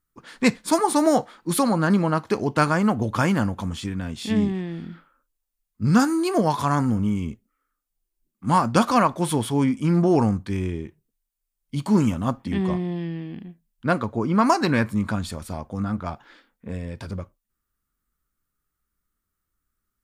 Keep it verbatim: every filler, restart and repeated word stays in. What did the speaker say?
でそもそも嘘も何もなくてお互いの誤解なのかもしれないし、うん、何にもわからんのに、まあだからこそそういう陰謀論っていくんやなっていうか、うん、なんかこう今までのやつに関してはさ、こうなんか、えー、例えば